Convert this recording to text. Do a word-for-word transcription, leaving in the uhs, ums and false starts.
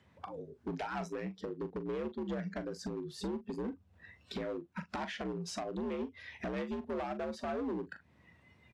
ao, o D A S, né, que é o documento de arrecadação do Simples, né, que é a taxa mensal do M E I, ela é vinculada ao salário único.